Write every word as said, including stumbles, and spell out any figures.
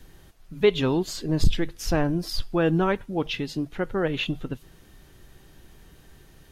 Vigils, in a strict sense, were night watches in preparation for the